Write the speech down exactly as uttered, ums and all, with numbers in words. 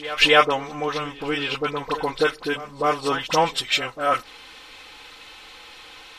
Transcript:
przyjadą, możemy powiedzieć, że będą to koncerty bardzo liczących się